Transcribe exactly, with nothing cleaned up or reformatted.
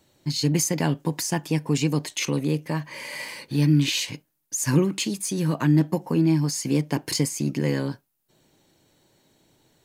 že by se dal popsat jako život člověka, jenž z hlučícího a nepokojného světa přesídlil